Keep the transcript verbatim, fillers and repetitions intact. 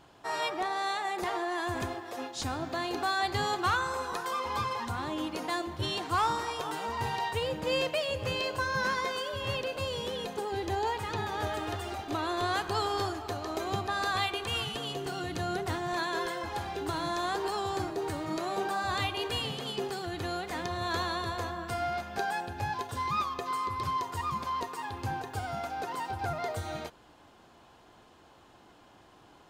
সবাই বলো মা, মায়ের দাম কি হয় পৃথিবীতে, মায়ের নেই তুলনা, মা গো তোমার নেই তুলনা, মা গো তোমার নেই তুলনা।